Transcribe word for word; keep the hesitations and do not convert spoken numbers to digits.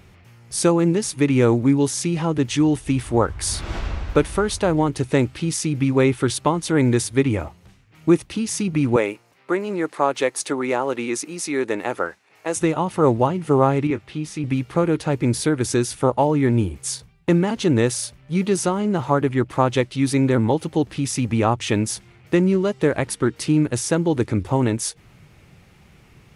So in this video we will see how the Joule Thief works. But first I want to thank PCBWay for sponsoring this video. With PCBWay, bringing your projects to reality is easier than ever, as they offer a wide variety of P C B prototyping services for all your needs. Imagine this: you design the heart of your project using their multiple P C B options, then you let their expert team assemble the components,